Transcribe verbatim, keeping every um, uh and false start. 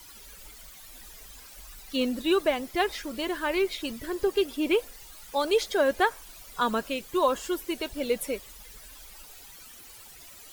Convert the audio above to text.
কেন্দ্রীয় ব্যাংকটার সুদের হারের সিদ্ধান্তকে ঘিরে অনিশ্চয়তা আমাকে একটু অস্বস্তিতে ফেলেছে।